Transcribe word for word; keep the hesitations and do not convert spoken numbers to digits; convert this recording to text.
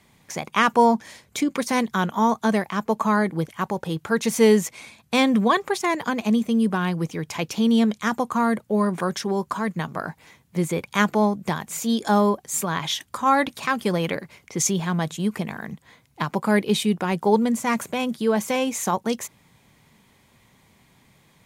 at Apple, two percent on all other Apple Card with Apple Pay purchases, and one percent on anything you buy with your titanium Apple Card or virtual card number. Visit apple.co slash card calculator to see how much you can earn. Apple Card issued by Goldman Sachs Bank U S A, Salt Lake City.